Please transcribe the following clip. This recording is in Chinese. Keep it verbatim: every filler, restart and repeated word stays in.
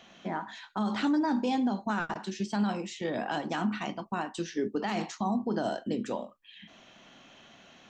对呀，哦，他们那边的话，就是相当于是呃，阳台的话，就是不带窗户的那种